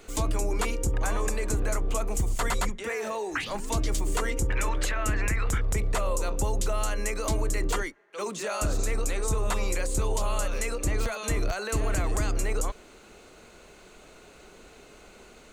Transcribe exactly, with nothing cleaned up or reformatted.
Fucking with me, I know niggas that'll plug them for free. You pay hoes, I'm fucking for free. No charge, nigga. Big dog, got Bogart, nigga, I'm with that Drake. No jobs, nigga. nigga. So weed, that's so hard, nigga. nigga. Trap nigga, I live what I rap, nigga.